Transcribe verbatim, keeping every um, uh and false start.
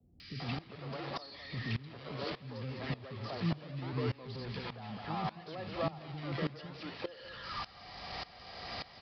Let's ride.